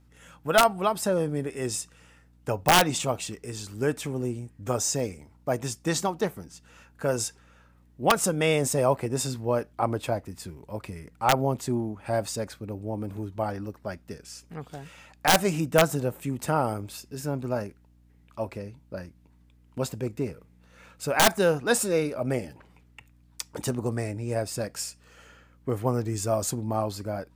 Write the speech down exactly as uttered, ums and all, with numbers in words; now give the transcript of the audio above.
What I'm what I'm saying is the body structure is literally the same. Like there's there's no difference. Because once a man say, okay, this is what I'm attracted to. Okay, I want to have sex with a woman whose body looks like this. Okay. After he does it a few times, it's gonna be like, okay, like, what's the big deal? So after, let's say a man, a typical man, he has sex with one of these uh, supermodels that got